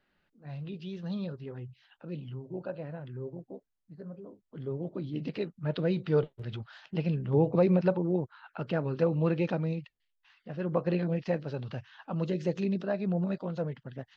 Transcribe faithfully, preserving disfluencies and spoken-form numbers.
महंगी चीज नहीं होती है भाई. अभी लोगों का क्या है ना, लोगों को जैसे मतलब लोगों को ये देखे, मैं तो भाई प्योर वेज हूँ, लेकिन लोगों को भाई मतलब वो अ, क्या बोलते हैं, वो मुर्गे का मीट या फिर वो बकरे का मीट शायद पसंद होता है. अब मुझे एग्जैक्टली exactly नहीं पता कि मोमो में कौन सा मीट पड़ता है.